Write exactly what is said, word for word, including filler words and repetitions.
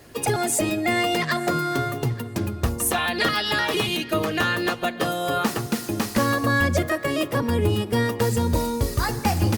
To sai na yi amo sana alayi kauna na faɗo kama jika kai kamar riga ka zamo